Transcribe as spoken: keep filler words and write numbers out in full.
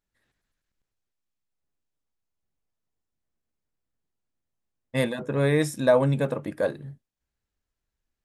El otro es la única tropical.